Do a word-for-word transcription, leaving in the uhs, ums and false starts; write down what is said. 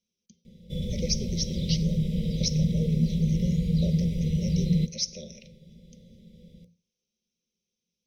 Aquesta distribució està molt influïda pel camp magnètic estel·lar.